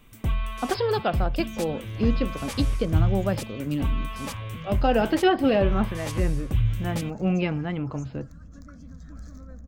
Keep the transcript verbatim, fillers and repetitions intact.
私もだからさ結構 YouTube とか いってんななご 倍速で見るのにわかる。私はそうやりますね。全部何も音源も何もかもそうやって